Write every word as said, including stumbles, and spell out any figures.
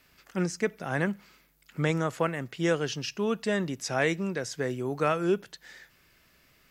Und es gibt eine Menge von empirischen Studien, die zeigen, dass wer Yoga übt,